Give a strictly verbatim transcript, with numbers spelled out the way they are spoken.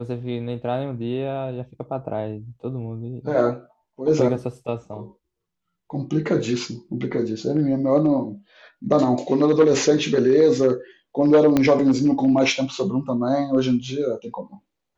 você fi- não entrar em um dia, já fica pra trás. Todo mundo e É, pois complica é. essa situação. Complicadíssimo, complicadíssimo. É melhor não. Dá não. Quando eu era adolescente, beleza. Quando eu era um jovenzinho com mais tempo sobrando também, hoje em dia tem como.